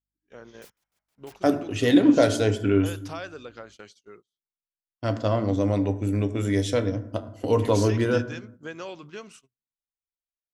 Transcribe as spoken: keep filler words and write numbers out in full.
Yani dokuz bin dokuz yüz şeyle mi karşılaştırıyoruz? Evet, Tyler'la karşılaştırıyoruz. Ha, tamam, o zaman dokuz bin dokuz yüz geçer ya. Ortalama Yüksek bir. dedim ve ne oldu biliyor musun?